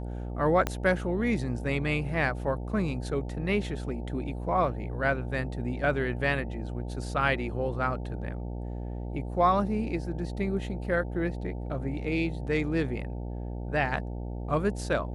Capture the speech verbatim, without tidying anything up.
or what special reasons they may have for clinging so tenaciously to equality rather than to the other advantages which society holds out to them. Equality is the distinguishing characteristic of the age they live in. That, of itself,